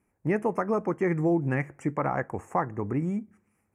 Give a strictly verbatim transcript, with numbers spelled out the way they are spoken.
Mně to takhle po těch dvou dnech připadá jako fakt dobrý.